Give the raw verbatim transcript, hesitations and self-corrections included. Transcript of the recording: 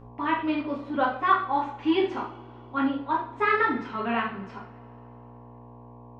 अपार्टमेन्टको सुरक्षा अस्थिर छ अनि अचानक झगडा हुन्छ।